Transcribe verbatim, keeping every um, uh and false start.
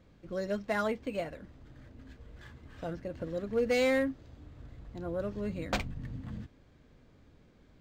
glue those valleys together. So I'm just going to put a little glue there and a little glue here.